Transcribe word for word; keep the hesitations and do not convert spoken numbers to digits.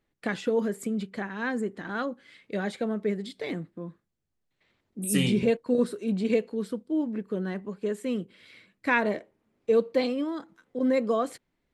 cachorro assim de casa e tal, eu acho que é uma perda de tempo e de Sim. recurso e de recurso público, né? Porque assim, cara, eu tenho o negócio